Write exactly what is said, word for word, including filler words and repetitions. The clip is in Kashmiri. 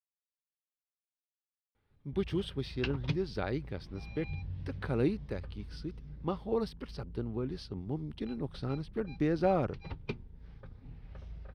بہٕ چھس وسیلن ہندس ضایع گژھنس پیٹھ تہٕ خلٲیی تحقیق سۭتۍ ماحولس پیٹھ سپدن وٲلس ممکنہٕ نقصانس پیٹھ بیزار۔